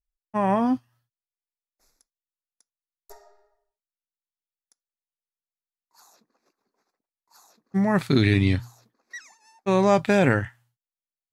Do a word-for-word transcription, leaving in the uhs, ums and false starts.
Aw. More food in you. Feel a lot better.